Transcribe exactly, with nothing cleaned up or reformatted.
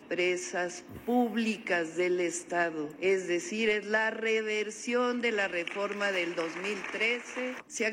empresas públicas del Estado, es decir, es la reversión de la reforma del dos mil trece. Se